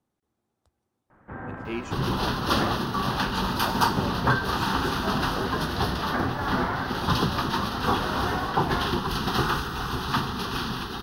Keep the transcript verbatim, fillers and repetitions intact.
An Asian